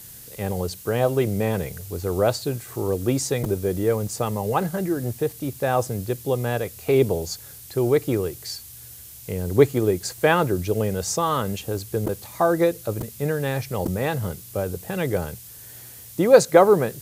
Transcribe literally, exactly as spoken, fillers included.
Analyst Bradley Manning was arrested for releasing the video and some one hundred fifty thousand diplomatic cables to WikiLeaks. And WikiLeaks founder Julian Assange has been the target of an international manhunt by the Pentagon. The U S government